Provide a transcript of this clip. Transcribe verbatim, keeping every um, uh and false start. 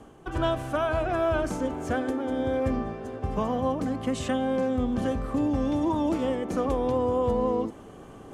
نفس تن پا نکشم ز کوی تو